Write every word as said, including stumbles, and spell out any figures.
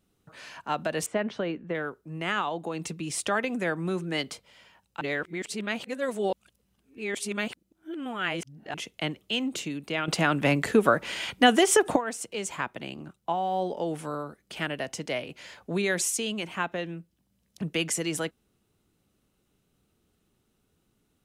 Uh, but essentially, they're now going to be starting their movement and into downtown Vancouver. Now, this, of course, is happening all over Canada today. We are seeing it happen in big cities like